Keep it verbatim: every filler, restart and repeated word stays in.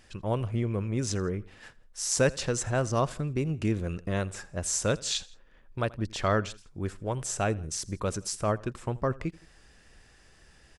on human misery, such as has often been given, and, as such, might be charged with one-sidedness because it started from particular